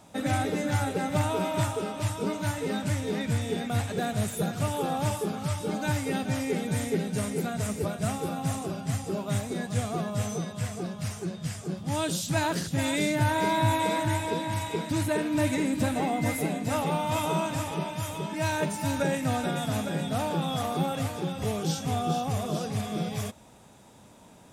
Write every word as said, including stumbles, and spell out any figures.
خوشبختی تو زندگی تمام و زندان یک سو بینان همه